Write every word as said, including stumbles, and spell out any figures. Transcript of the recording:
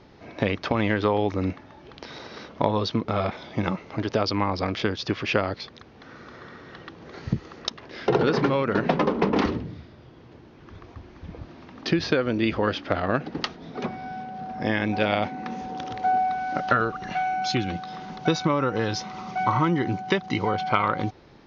hey, twenty years old and all those, uh, you know, one hundred thousand miles, I'm sure it's due for shocks. So this motor, two hundred seventy horsepower, and, uh, or, excuse me, this motor is one hundred fifty horsepower and